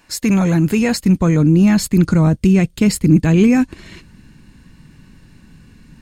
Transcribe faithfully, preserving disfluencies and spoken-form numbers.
στην Ολλανδία, στην Πολωνία, στην Κροατία και στην Ιταλία.